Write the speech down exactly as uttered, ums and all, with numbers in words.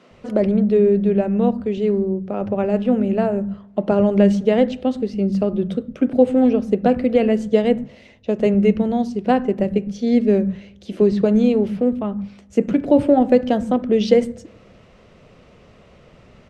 Bah, limite de de la mort que j'ai au par rapport à l'avion, mais là, heu, en parlant de la cigarette, je pense que c'est une sorte de truc plus profond, genre c'est pas que lié à la cigarette. Genre tu as une dépendance, je sais pas, peut-être affective, heu, qu'il faut soigner au fond, enfin, c'est plus profond en fait qu'un simple geste.